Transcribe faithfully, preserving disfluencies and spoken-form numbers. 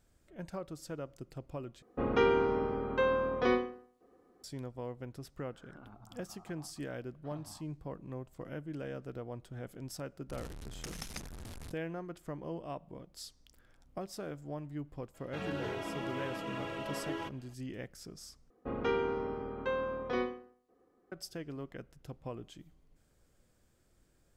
and how to set up the topology scene of our Ventus project. As you can see, I added one scene port node for every layer that I want to have inside the directorship. They are numbered from O upwards. Also I have one viewport for every layer, so the layers will not intersect on the z-axis. Let's take a look at the topology.